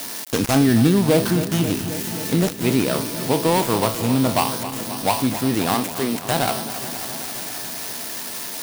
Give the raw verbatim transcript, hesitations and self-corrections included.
Click on your new Roku T V. In this video, we'll go over what came in the box, walk you through the on-screen setup,